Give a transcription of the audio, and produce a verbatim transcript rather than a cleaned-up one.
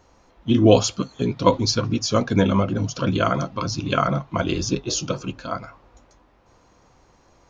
Il Wasp entrò in servizio anche nella marina australiana, brasiliana, malese e sudafricana.